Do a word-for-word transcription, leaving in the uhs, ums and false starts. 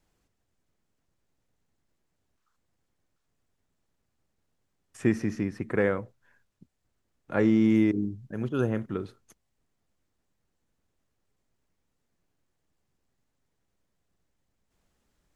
Sí, sí, sí, sí creo. Hay, hay muchos ejemplos.